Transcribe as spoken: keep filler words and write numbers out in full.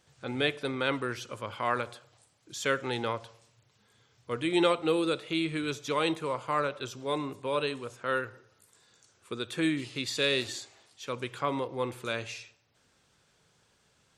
and make them members of a harlot? Certainly not. Or do you not know that he who is joined to a harlot is one body with her? For the two, he says, shall become one flesh.